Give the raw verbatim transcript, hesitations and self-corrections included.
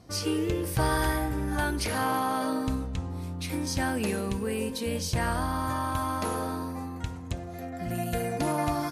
轻帆浪长，尘嚣犹未觉晓。